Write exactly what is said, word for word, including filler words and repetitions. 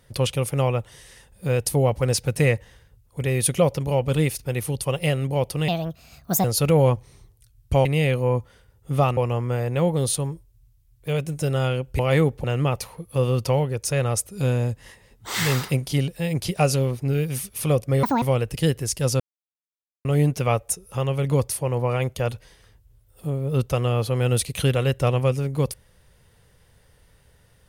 Torskade finalen eh, tvåa på en S P T. Och det är ju såklart en bra bedrift, men det är fortfarande en bra turnering. Och sen så då Paganiero vann honom med någon som, jag vet inte när parar ihop på en match överhuvudtaget senast. Eh, en, en kill, en kill, alltså nu, förlåt men jag var lite kritisk. Alltså, han har ju inte varit, han har väl gått från att vara rankad utan som jag nu ska krydda lite, han har väl gått